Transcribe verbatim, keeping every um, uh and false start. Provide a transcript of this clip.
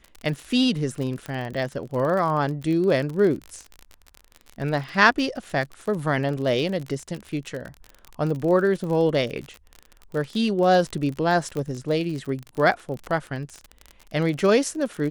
and feed his lean friend, as it were, on dew and roots. And the happy effect for Vernon lay in a distant future, on the borders of old age, where he was to be blessed with his lady's regretful preference, and rejoice in the fruits